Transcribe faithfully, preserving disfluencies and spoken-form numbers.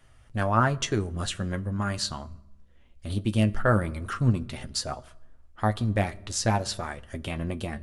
Now I, too, must remember my song." And he began purring and crooning to himself, harking back dissatisfied again and again.